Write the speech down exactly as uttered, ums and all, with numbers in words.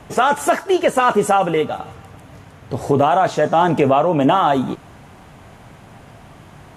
साथ सख्ती के साथ हिसाब लेगा। तो खुदारा शैतान के वारों में ना आइए।